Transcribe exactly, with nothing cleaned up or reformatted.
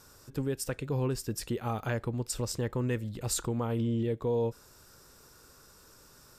tu věc tak jako holisticky a, a jako moc vlastně jako neví a zkoumá jí jako